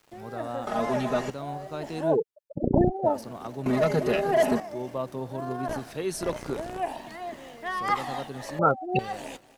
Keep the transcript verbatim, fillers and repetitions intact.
小田は顎に爆弾を抱えている。その顎めがけてステップオーバートーホールドウィズフェイスロック、それがかかってるんです。今、えー